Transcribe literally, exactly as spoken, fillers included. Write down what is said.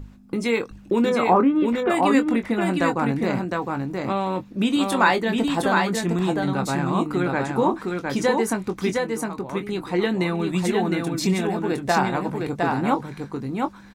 이제 오늘 어린이 오늘 특별기획 브리핑을 한다고 하는데 한다고 하는데 어, 미리 좀 아이들한테 미리 받아놓은 질문이 있는가 봐요. 그걸 가지고 기자 대상 또 기자 대상 또 브리핑이 관련 내용을 위주로 오늘 좀 진행을 해보겠다라고 밝혔거든요. 밝혔거든요.